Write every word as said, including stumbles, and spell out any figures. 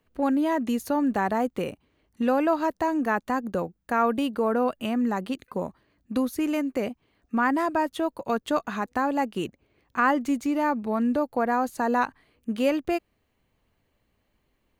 ᱯᱚᱱᱭᱟ ᱫᱤᱥᱚᱢ ᱫᱟᱨᱟᱭ ᱛᱮ ᱞᱚᱞᱚᱦᱟᱛᱟᱝ ᱜᱟᱸᱛᱟᱠ ᱫᱚ ᱠᱟᱹᱣᱰᱤ ᱜᱚᱲᱚ ᱮᱢ ᱞᱟᱹᱜᱤᱫ ᱠᱚ ᱫᱩᱥᱤ ᱞᱮᱱᱛᱮ ᱢᱟᱱᱟᱵᱟᱪᱚᱠ ᱚᱪᱚᱜ ᱦᱟᱛᱟᱣ ᱞᱟᱹᱜᱤᱫ ᱟᱞᱡᱤᱡᱤᱨᱟ ᱵᱚᱱᱫᱚ ᱠᱚᱨᱟᱣ ᱥᱟᱞᱟᱜ ᱜᱮᱞᱯᱮ